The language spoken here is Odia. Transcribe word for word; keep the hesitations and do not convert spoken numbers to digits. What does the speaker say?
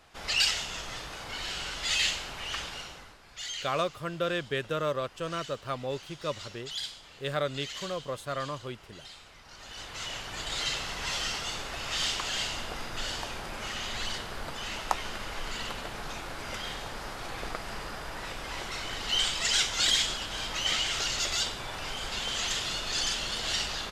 କାଳଖଣ୍ଡରେ ବେଦର ରଚନା ତଥା ମୌଖିକ ଭାବେ ଏହାର ନିଖୁଣ ପ୍ରସାରଣ ହୋଇଥିଲା ।